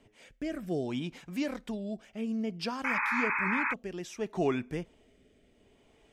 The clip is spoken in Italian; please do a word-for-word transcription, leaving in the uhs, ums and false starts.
Per voi virtù è inneggiare a chi è punito per le sue colpe